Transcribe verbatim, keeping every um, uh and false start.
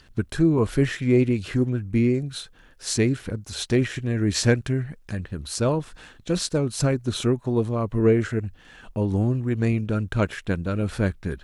The two officiating human beings, safe at the stationary center, and himself, just outside the circle of operation, alone remained untouched and unaffected.